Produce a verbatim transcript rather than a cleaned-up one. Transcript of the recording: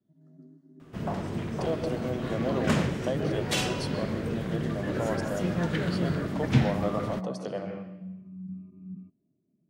Teatrikõlg on elu näitlejate seltskond ning erinevad lavastajad, kes kokku on väga fantastiline.